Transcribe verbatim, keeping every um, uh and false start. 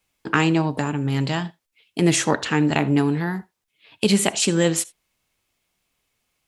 I know about Amanda in the short time that I've known her, it is that she lives